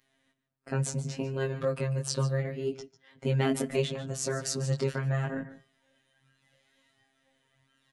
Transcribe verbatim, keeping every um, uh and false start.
Constantine Levin broke in with still greater heat. The emancipation of the serfs was a different matter.